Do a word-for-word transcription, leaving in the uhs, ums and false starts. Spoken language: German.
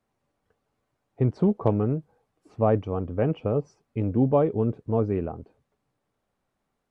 Hinzu kommen zwei Joint Ventures in Dubai und Neuseeland.